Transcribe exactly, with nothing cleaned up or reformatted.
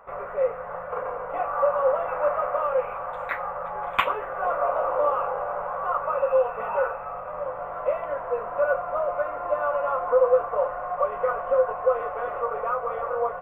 Anderson's going to slow things down enough for the whistle. Well, you got to kill the play eventually. That way everyone